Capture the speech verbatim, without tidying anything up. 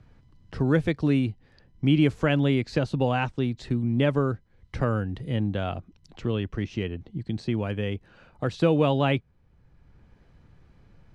terrifically media-friendly, accessible athletes who never turned, and uh, it's really appreciated. You can see why they are so well-liked.